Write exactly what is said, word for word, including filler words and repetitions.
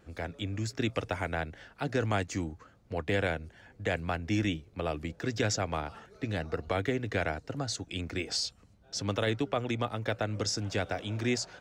mengembangkan industri pertahanan agar maju, modern, dan mandiri melalui kerjasama dengan berbagai negara termasuk Inggris. Sementara itu, Panglima Angkatan Bersenjata Inggris,